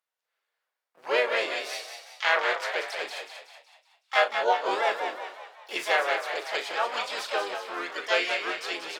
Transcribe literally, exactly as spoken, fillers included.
Where is our expectation? At what level is our expectation? Are we just going through the daily routines